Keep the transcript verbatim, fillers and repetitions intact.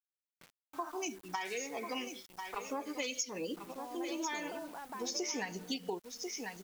কখনই বাইরে একদম সফলতা ইচ্ছা নেই, কিন্তু ধরেন বুঝতেছি না যে কি করবো বুঝতেছি না যে